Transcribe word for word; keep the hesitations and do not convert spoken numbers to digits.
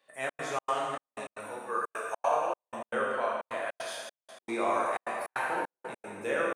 Amazon and over at Audible in their podcast. We are at Apple in their